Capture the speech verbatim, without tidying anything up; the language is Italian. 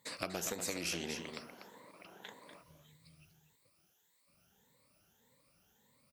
abbastanza vicini.